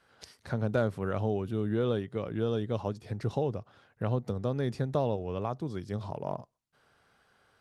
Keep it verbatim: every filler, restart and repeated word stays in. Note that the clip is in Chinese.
看看大夫，然后我就约了一个约了一个好几天之后的，然后等到那天到了，我的拉肚子已经好了。